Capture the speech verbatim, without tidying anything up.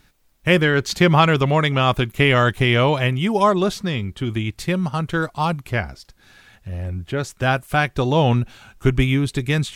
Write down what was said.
Hey there, it's Tim Hunter, the Morning Mouth at K R K O, and you are listening to the Tim Hunter Oddcast. And just that fact alone could be used against